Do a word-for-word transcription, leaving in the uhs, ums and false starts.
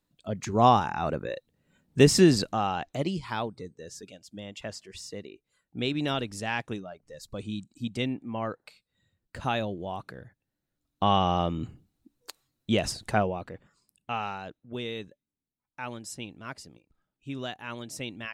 a draw out of it. This is uh, Eddie Howe did this against Manchester City. Maybe not exactly like this, but he he didn't mark Kyle Walker. Um, yes, Kyle Walker. Uh, with Alan Saint-Maximin. He let Alan Saint-Maximin